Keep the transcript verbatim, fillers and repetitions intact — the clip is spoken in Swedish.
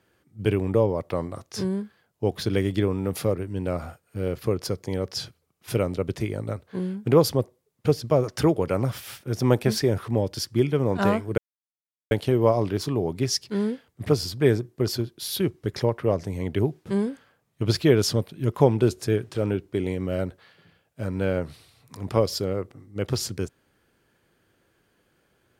beroende av vartannat. Mm. Och också lägga grunden för mina eh, förutsättningar att förändra beteenden. Mm. Men det var som att plötsligt bara trådarna, alltså man kan mm. se en schematisk bild över någonting. Ja. Och den kan ju vara aldrig så logisk. Mm. Men plötsligt så blev det, blev det så superklart hur allting hängde ihop. Mm. Jag beskrev det som att jag kom dit till, till den utbildningen med en, en, en pöse med pusselbit.